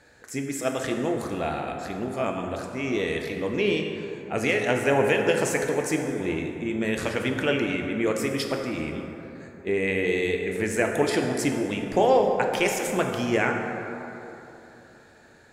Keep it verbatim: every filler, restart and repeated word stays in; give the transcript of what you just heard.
תקציב משרד החינוך לחינוך הממלכתי חילוני, אז, אז זה עובר דרך הסקטור הציבורי, עם חשבים כלליים, עם יועצים משפטיים, וזה הכל שירות ציבורי. פה הכסף מגיע